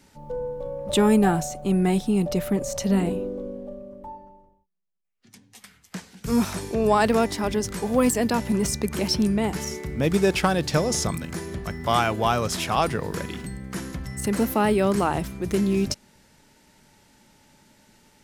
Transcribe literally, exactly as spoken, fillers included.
Join us in making a difference today. Ugh, why do our chargers always end up in this spaghetti mess? Maybe they're trying to tell us something, like buy a wireless charger already. Simplify your life with the new